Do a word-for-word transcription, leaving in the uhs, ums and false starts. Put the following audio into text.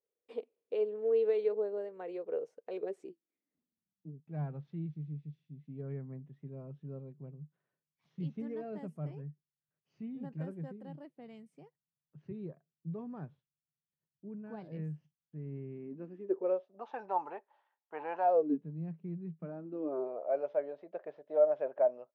El muy bello juego de Mario Bros, algo así. Mm, claro, sí, sí, sí, sí, sí, sí, obviamente, sí lo, sí lo recuerdo. Sí, ¿Y sí he tú llegado a esa notaste? parte. Sí, claro que ¿Notaste otra sí. referencia? Sí, dos más. Una, ¿Cuáles? este, no sé si te acuerdas, no sé el nombre, pero era donde tenías que ir disparando a, a los avioncitos que se te iban acercando.